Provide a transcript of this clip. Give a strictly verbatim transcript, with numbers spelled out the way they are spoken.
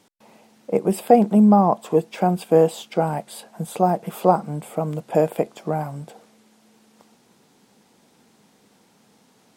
It was faintly marked with transverse stripes and slightly flattened from the perfect round.